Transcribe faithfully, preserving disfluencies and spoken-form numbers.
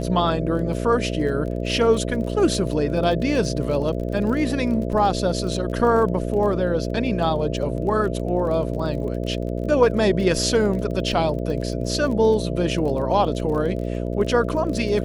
mind during the first year shows conclusively that ideas develop and reasoning processes occur before there is any knowledge of words or of language, though it may be assumed that the child thinks in symbols, visual or auditory, which are clumsy